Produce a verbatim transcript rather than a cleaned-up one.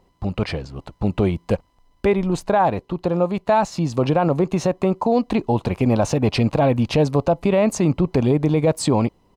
punto cesvot punto it. Per illustrare tutte le novità si svolgeranno ventisette incontri, oltre che nella sede centrale di Cesvot a Firenze, in tutte le delegazioni,